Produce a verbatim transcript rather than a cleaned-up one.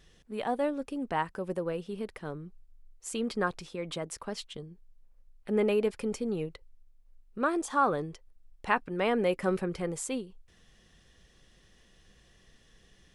The other, looking back over the way he had come, seemed not to hear Jed's question, and the native continued, "Mine's Holland. Pap and Mam, they come from Tennessee."